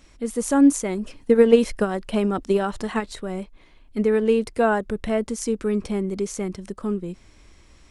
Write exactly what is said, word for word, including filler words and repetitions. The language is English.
As the sun sank, the relief guard came up the after hatchway, and the relieved guard prepared to superintend the descent of the convict.